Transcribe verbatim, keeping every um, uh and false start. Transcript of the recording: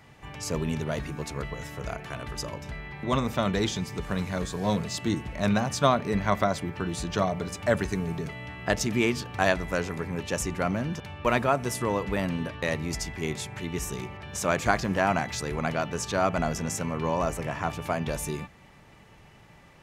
So we need the right people to work with for that kind of result. One of the foundations of the printing house alone is speed, and that's not in how fast we produce a job, but it's everything we do. At T P H, I have the pleasure of working with Jesse Drummond. When I got this role at Wind, I had used T P H previously, so I tracked him down actually when I got this job and I was in a similar role. I was like, I have to find Jesse.